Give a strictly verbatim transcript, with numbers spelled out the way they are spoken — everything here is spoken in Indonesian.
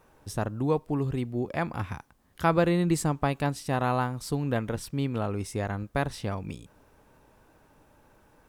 sebesar dua puluh ribu mAh. Kabar ini disampaikan secara langsung dan resmi melalui siaran pers Xiaomi.